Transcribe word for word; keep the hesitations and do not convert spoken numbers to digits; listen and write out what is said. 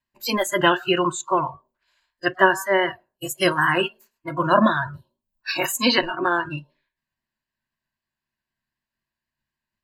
Přinese další rum s kolou. Zeptá se, jestli light nebo normální. Jasně, že normální.